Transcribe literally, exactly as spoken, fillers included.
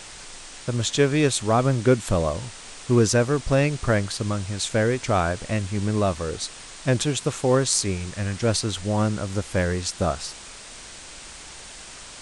The mischievous Robin Goodfellow, who is ever playing pranks among his fairy tribe and human lovers, enters the forest scene and addresses one of the fairies thus.